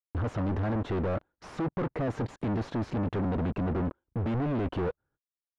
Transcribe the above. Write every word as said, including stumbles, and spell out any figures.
സംവിധാനം ചെയ്ത super cassettes industries limited നിർമ്മിക്കുന്നതും ബിനിലേക്ക്